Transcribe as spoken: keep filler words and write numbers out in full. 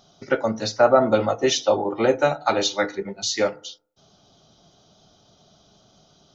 sempre contestava amb el mateix to burleta a les recriminacions.